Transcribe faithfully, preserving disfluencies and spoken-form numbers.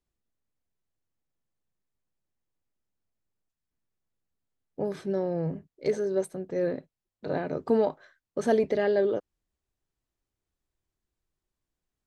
Uf, no, eso es bastante raro. Como, o sea, literal,